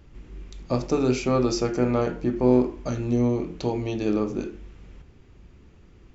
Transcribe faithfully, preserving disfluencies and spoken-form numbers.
after the show the second night people I knew told me they loved IT